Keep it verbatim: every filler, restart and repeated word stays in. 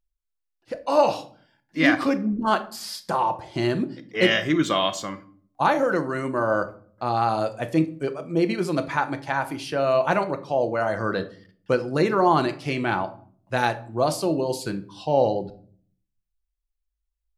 Oh, yeah. You could not stop him. Yeah, it, he was awesome. I heard a rumor, uh, I think maybe it was on the Pat McAfee show. I don't recall where I heard it, but later on it came out that Russell Wilson called